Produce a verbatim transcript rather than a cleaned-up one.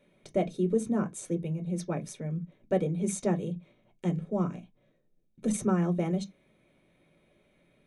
that he was not sleeping in his wife's room, but in his study, and why. The smile vanished.